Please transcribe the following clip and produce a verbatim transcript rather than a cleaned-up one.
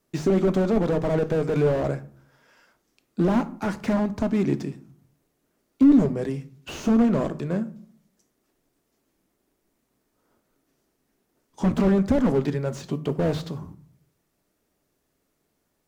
Gestione di controllo potremmo parlare per delle ore. La accountability. I numeri sono in ordine? Controllo interno vuol dire innanzitutto questo.